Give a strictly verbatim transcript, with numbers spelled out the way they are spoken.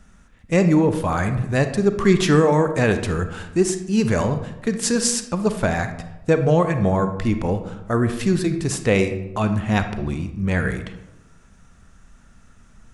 And you will find that to the preacher or editor, this evil consists of the fact that more and more people are refusing to stay unhappily married.